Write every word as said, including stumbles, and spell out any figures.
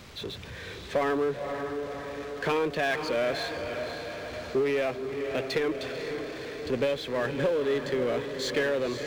So farmer contacts us. We uh, attempt to the best of our ability to uh, scare them